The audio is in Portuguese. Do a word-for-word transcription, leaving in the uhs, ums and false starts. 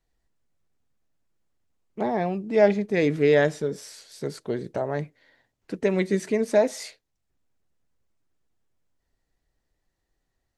É, um dia a gente aí vê essas, essas coisas e tal, mas tu tem muita skin no C S?